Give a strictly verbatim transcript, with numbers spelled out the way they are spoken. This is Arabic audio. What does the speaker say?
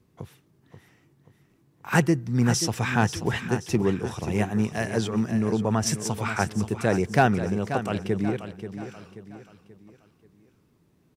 عدد من الصفحات وحدة تلو الأخرى، يعني أزعم أنه ربما ست صفحات متتالية كاملة من القطع الكبير